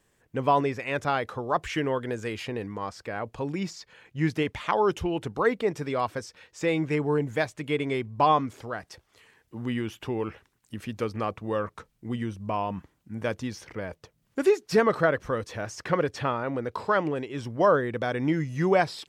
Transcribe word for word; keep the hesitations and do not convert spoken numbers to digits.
Navalny's anti-corruption organization in Moscow, police used a power tool to break into the office, saying they were investigating a bomb threat. We use tool. If it does not work, we use bomb. That is threat. Now, these democratic protests come at a time when the Kremlin is worried about a new U S